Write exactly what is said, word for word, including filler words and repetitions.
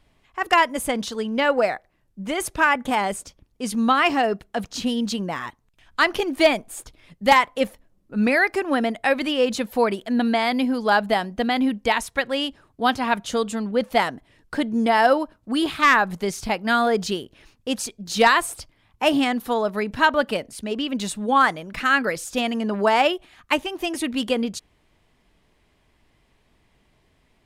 have gotten essentially nowhere. This podcast is my hope of changing that. I'm convinced that if American women over the age of forty and the men who love them, the men who desperately want to have children with them, could know we have this technology, it's just a handful of Republicans, maybe even just one in Congress standing in the way, I think things would begin to